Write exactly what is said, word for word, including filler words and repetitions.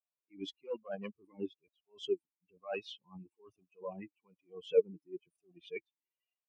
He was killed by an improvised explosive device on the fourth of July, twenty oh seven, at the age of thirty-six.